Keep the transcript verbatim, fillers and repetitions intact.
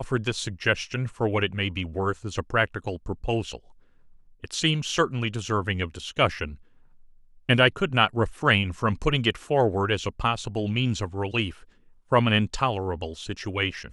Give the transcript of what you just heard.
offered this suggestion for what it may be worth as a practical proposal. It seems certainly deserving of discussion, and I could not refrain from putting it forward as a possible means of relief from an intolerable situation.